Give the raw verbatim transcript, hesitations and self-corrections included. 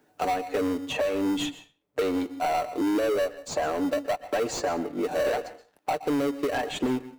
and I can change the uh, lower sound, that, that bass sound that you heard. I can make it actually